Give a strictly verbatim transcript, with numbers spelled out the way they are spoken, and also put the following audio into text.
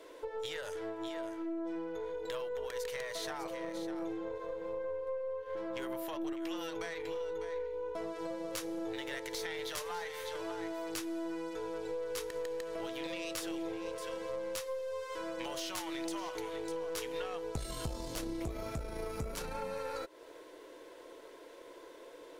Yeah, yeah. Dope boys cash out. Cash out. You ever fuck with a plug, baby? Nigga that can change your life. Well, you need to. More showing and talking, you know.